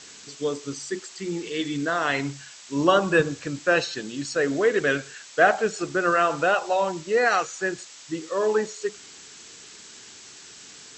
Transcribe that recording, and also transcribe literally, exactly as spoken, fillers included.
This was the sixteen eighty-nine London Confession. You say, wait a minute, Baptists have been around that long? Yeah, since the early sixties.